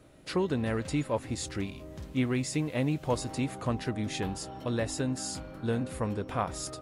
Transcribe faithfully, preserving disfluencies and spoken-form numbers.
Throw the narrative of history, erasing any positive contributions or lessons learned from the past.